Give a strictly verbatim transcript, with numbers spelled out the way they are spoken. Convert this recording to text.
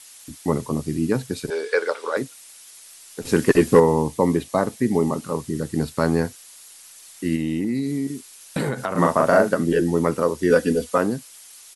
bueno, conocidillas, que es Edgar Wright. Es el que hizo Zombies Party, muy mal traducida aquí en España. Y Arma Fatal, también muy mal traducida aquí en España.